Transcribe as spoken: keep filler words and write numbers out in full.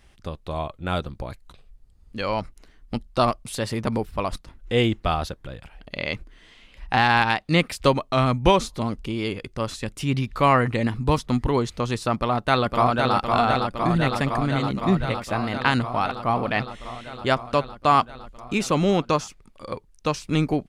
tota, näytön paikka. Joo, mutta se siitä Buffalosta. Ei pääse playereihin. Ei. Ää, next on uh, Boston kiitos ja T D Garden. Boston Bruins tosissaan pelaa tällä kaudella, kaudella, kaudella yhdeksänkymmentäyhdeksän N H L-kauden. Ja totta, iso muutos, tos niinku